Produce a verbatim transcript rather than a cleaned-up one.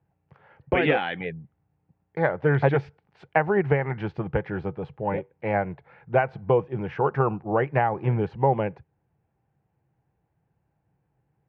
But, but yeah, I mean, yeah, there's I just every advantage is to the pitchers at this point, and that's both in the short term, right now, in this moment.